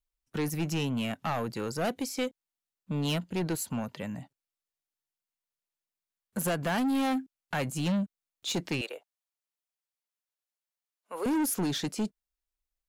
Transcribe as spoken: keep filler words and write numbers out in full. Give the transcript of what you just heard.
Произведение аудиозаписи не предусмотрены. Задание один точка четыре. Вы услышите